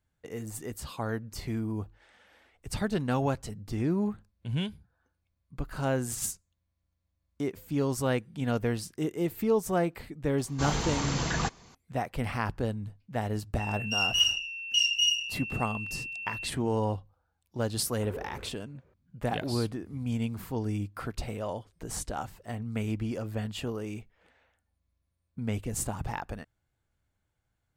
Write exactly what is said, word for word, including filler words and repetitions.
is it's hard to it's hard to know what to do mm-hmm. because it feels like, you know, there's it, it feels like there's nothing that can happen that is bad enough to prompt actual legislative action that yes. would meaningfully curtail this stuff and maybe eventually make it stop happening.